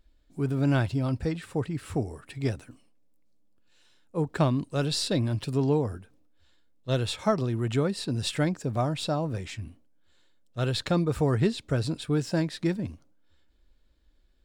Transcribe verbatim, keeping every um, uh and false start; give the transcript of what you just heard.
with the Venite on page forty-four together. O come, let us sing unto the Lord. Let us heartily rejoice in the strength of our salvation. Let us come before his presence with thanksgiving.